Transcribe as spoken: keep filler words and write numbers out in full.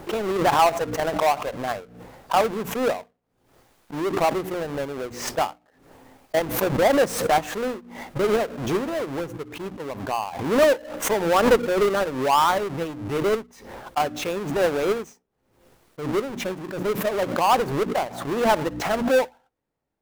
You can't leave the house at ten o'clock at night. How would you feel? You would probably feel in many ways stuck. And for them especially, they had, Judah was the people of God. You know, from one to thirty-nine, why they didn't uh, change their ways? They didn't change because they felt like God is with us. We have the temple